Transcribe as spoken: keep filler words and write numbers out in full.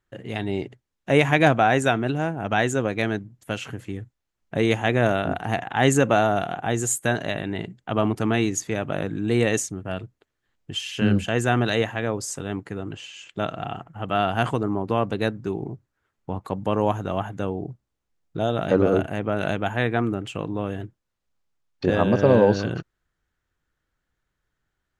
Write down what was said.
يعني اي حاجة هبقى عايز اعملها هبقى عايز ابقى جامد فشخ فيها. اي حاجة ه- عايز ابقى عايز است... يعني ابقى متميز فيها، ابقى ليا اسم فعلا. مش مم. مش عايز اعمل اي حاجة والسلام كده، مش لا هبقى هاخد الموضوع بجد و... وهكبره واحدة واحدة و... لا لا، حلو قوي. هيبقى هيبقى هيبقى حاجة جامدة ان شاء الله يعني. عامة انا واثق. أه...